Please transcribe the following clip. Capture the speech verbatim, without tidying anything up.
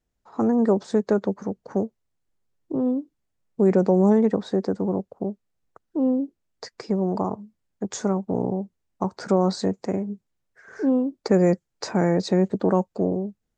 하는 게 없을 때도 그렇고, 응, 오히려 너무 할 일이 없을 때도 그렇고, 응, 특히 뭔가 외출하고 막 들어왔을 때 응, 되게 잘 재밌게 놀았고,